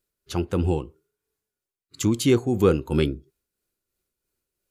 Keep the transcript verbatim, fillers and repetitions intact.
trong tâm hồn. Chú chia khu vườn của mình.